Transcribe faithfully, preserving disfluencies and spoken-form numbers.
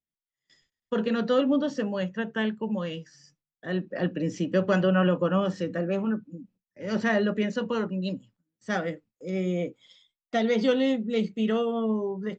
porque no todo el mundo se muestra tal como es al, al principio cuando uno lo conoce. Tal vez uno, o sea, lo pienso por mí, ¿sabes? Eh, tal vez yo le, le inspiro